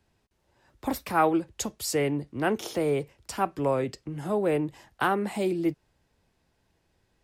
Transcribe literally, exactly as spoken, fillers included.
Porthcawl, twpsyn, Nantlle, tabloid, nhywyn, amheilidau.